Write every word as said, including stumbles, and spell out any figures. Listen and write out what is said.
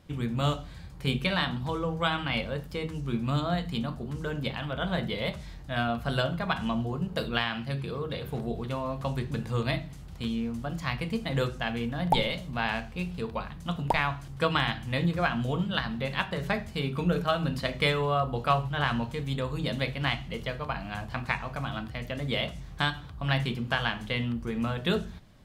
Dreamer. Thì cái làm hologram này ở trên Dreamer ấy, thì nó cũng đơn giản và rất là dễ. À, phần lớn các bạn mà muốn tự làm theo kiểu để phục vụ cho công việc bình thường ấy thì vẫn xài cái tip này được, tại vì nó dễ và cái hiệu quả nó cũng cao. Cơ mà nếu như các bạn muốn làm trên After Effects thì cũng được thôi, mình sẽ kêu bồ câu nó làm một cái video hướng dẫn về cái này để cho các bạn tham khảo, các bạn làm theo cho nó dễ ha. Hôm nay thì chúng ta làm trên Dreamer trước.